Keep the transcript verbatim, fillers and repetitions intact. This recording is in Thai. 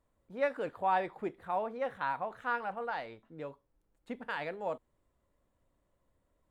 เฮียเกิดควายไปขวิดเขาเฮียขาเขาข้างละเท่าไหร่เดี๋ยวชิบหายกันหมด